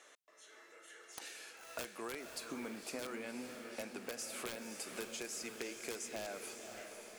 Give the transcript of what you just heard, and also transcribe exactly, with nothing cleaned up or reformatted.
A great humanitarian and the best friend that Jesse Bakers have.